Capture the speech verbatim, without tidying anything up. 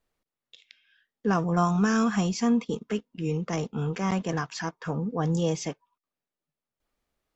流浪貓喺新田碧苑第五街嘅垃圾桶搵野食